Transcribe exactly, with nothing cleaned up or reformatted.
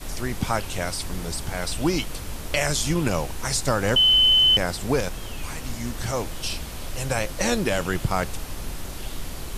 three podcasts from this past week. As you know, I start every podcast with, why do you coach? And I end every podcast